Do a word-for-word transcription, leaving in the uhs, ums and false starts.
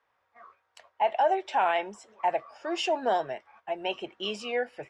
At other times, at a crucial moment, I make it easier for